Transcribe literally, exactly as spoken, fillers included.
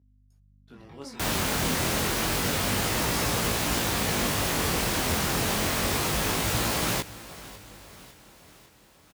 De nombreuses...